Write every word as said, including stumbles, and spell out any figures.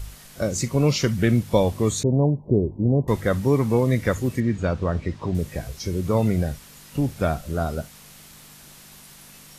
Eh, si conosce ben poco, se non che in epoca borbonica fu utilizzato anche come carcere. Domina tutta la, la